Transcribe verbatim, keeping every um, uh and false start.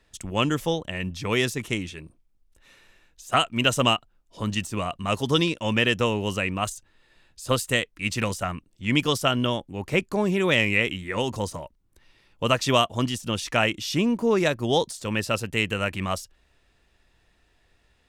wonderful and joyous occasion. さあ皆様、本日は誠におめでとうございます。そして一郎さん、由美子さんのご結婚披露宴へようこそ。私は本日の司会進行役を務めさせていただきます。